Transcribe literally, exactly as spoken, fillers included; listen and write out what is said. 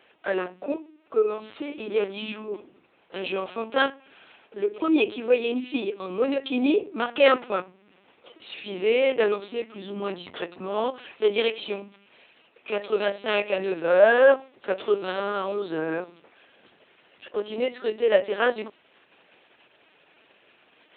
à la coupe commencée il y a dix jours. Un jour enfantin, le premier qui voyait une fille en monokini marquait un point. Il suffisait d'annoncer plus ou moins discrètement la direction. quatre-vingt-cinq à neuf heures, quatre-vingts à onze heures. Je continuais de scruter la terrasse du